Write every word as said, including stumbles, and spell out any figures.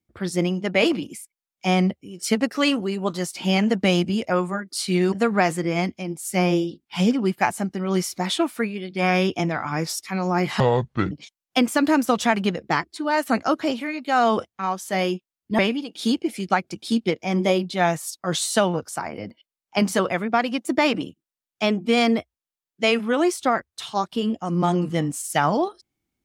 presenting the babies. And typically we will just hand the baby over to the resident and say, hey, we've got something really special for you today. And their eyes kind of light up. And sometimes they'll try to give it back to us. Like, okay, here you go. I'll say, no, baby to keep if you'd like to keep it. And they just are so excited. And so everybody gets a baby. And then they really start talking among themselves